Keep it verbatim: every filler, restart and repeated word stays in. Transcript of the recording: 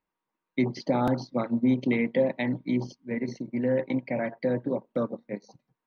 It starts one week later and is very similar in character to Oktoberfest.